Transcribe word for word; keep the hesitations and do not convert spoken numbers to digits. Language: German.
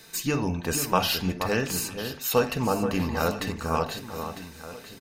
Zur Dosierung des Waschmittels sollte man den Härtegrad